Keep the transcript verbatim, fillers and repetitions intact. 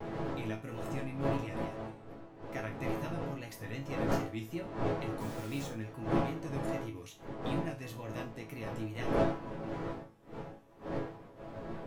y la promoción inmobiliaria, caracterizada por la excelencia del servicio, el compromiso en el cumplimiento de objetivos y una desbordante creatividad.